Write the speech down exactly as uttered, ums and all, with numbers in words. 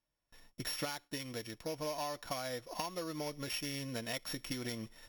extracting the G Profile archive on the remote machine, then executing